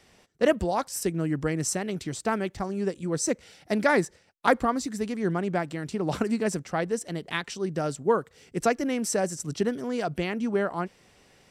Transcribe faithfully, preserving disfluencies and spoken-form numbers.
Then it blocks the signal your brain is sending to your stomach telling you that you are sick. And guys, I promise you, because they give you your money back guaranteed, a lot of you guys have tried this and it actually does work. It's like the name says, it's legitimately a band you wear on